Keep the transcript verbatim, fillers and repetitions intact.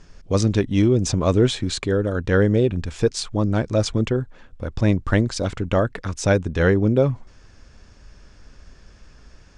Wasn't it you and some others who scared our dairymaid into fits one night last winter by playing pranks after dark outside the dairy window?